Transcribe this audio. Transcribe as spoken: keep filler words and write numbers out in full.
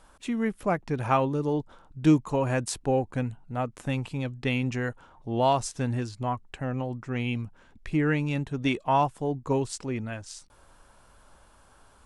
She reflected how little Duco had spoken, not thinking of danger, lost in his nocturnal dream, peering into the awful ghostliness.